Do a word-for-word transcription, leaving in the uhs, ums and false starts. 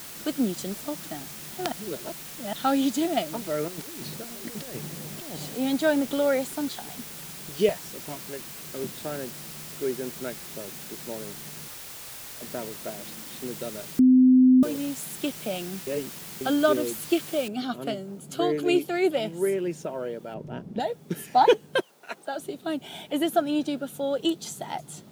with Newton Faulkner. Hello. Hello. Yeah. How are you doing? I'm very well. It's a good day. Good. Are you enjoying the glorious sunshine? Yes, apart from it, I was trying to squeeze in some exercise this morning, and that was bad. Shouldn't have done that. Are you skipping? Yeah, a lot did. of skipping happened. I'm Talk really, me through this. I'm really sorry about that. No, it's fine. It's absolutely fine. Is this something you do before each set?